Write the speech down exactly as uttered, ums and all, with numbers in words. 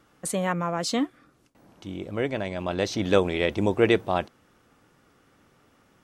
အစဉ်ရမှာပါရှင်ဒီ American နိုင်ငံမှာလက်ရှိလုံနေတဲ့ Democratic Party